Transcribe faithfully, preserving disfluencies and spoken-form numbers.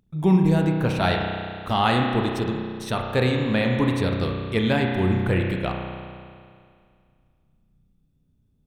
ഗുണ്ഡ്യാദി കഷായം കായം പൊടിച്ചതും ശർക്കരയും മേമ്പൊടി ചേർത്ത് എല്ലായ്പ്പോഴും കഴിക്കുക.